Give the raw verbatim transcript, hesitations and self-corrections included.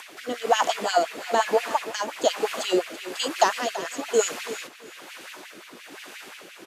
N ba N ba bốn một tám chạy cùng chiều khiến cả hai ngã xuống đường.